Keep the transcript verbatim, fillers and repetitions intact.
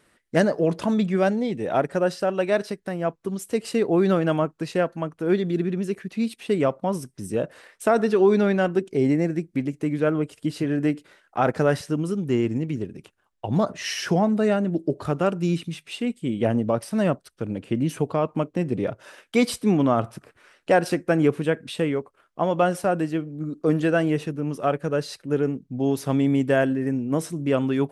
Yani ortam bir güvenliydi. Arkadaşlarla gerçekten yaptığımız tek şey oyun oynamaktı, şey yapmaktı. Öyle birbirimize kötü hiçbir şey yapmazdık biz ya. Sadece oyun oynardık, eğlenirdik, birlikte güzel vakit geçirirdik. Arkadaşlığımızın değerini bilirdik. Ama şu anda yani bu o kadar değişmiş bir şey ki. Yani baksana yaptıklarına. Kediyi sokağa atmak nedir ya? Geçtim bunu artık. Gerçekten yapacak bir şey yok. Ama ben sadece bu önceden yaşadığımız arkadaşlıkların, bu samimi değerlerin nasıl bir anda yok